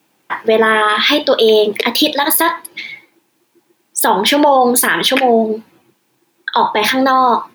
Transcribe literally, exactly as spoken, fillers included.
เวลาให้ตัวเองอาทิตย์ละสักสองชั่วโมงสามชั่วโมงออกไปข้างนอก